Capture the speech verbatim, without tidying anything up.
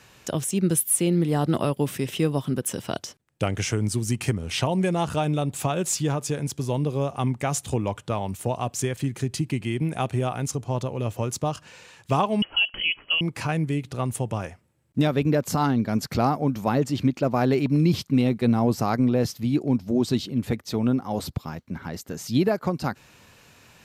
auf sieben bis zehn Milliarden Euro für vier Wochen beziffert. Dankeschön, Susi Kimmel. Schauen wir nach Rheinland-Pfalz. Hier hat es ja insbesondere am Gastro-Lockdown vorab sehr viel Kritik gegeben. R P A eins Reporter Olaf Holzbach. Warum kein Weg dran vorbei? Ja, wegen der Zahlen ganz klar und weil sich mittlerweile eben nicht mehr genau sagen lässt, wie und wo sich Infektionen ausbreiten, heißt es. Jeder Kontakt